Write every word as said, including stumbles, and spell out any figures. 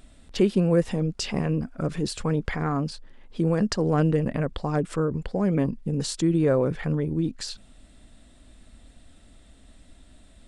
Taking with him ten of his twenty pounds, he went to London and applied for employment in the studio of Henry Weekes.